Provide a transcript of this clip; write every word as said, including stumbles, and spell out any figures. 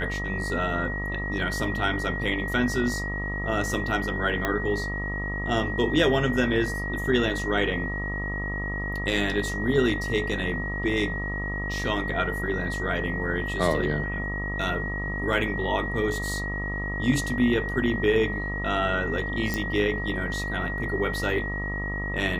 directions. Uh, you know, sometimes I'm painting fences, uh, sometimes I'm writing articles. Um, but yeah, one of them is freelance writing, and it's really taken a big chunk out of freelance writing, where it's just oh, like yeah. uh, writing blog posts used to be a pretty big, uh, like easy gig, you know, just kind of like pick a website and